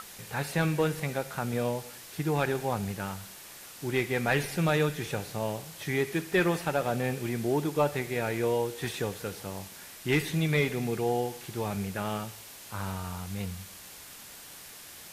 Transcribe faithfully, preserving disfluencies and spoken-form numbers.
다시 한번 생각하며 기도하려고 합니다. 우리에게 말씀하여 주셔서 주의 뜻대로 살아가는 우리 모두가 되게 하여 주시옵소서. 예수님의 이름으로 기도합니다. 아멘.